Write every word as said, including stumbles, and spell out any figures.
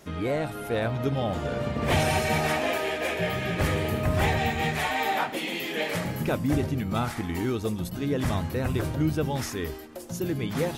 Hier ferme demande. Kabir est une marque lueuse industrie alimentaire les plus avancées. C'est le meilleur